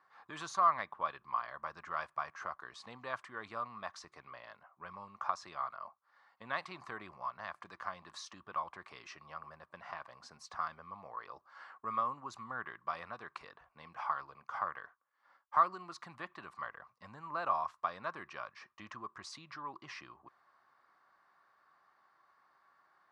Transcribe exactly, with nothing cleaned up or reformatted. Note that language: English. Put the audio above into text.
There's a song I quite admire by the Drive-By Truckers named after a young Mexican man, Ramon Casiano. In nineteen thirty-one, after the kind of stupid altercation young men have been having since time immemorial, Ramon was murdered by another kid named Harlan Carter. Harlan was convicted of murder and then let off by another judge due to a procedural issue.